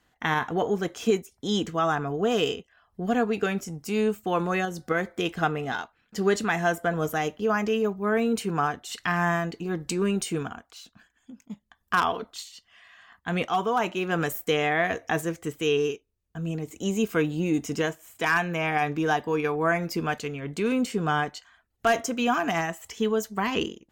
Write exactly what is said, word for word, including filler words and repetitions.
Uh, what will the kids eat while I'm away? What are we going to do for Moya's birthday coming up? To which my husband was like, Yewande, you're worrying too much and you're doing too much. Ouch. I mean, although I gave him a stare as if to say, I mean, it's easy for you to just stand there and be like, oh, you're worrying too much and you're doing too much. But to be honest, he was right.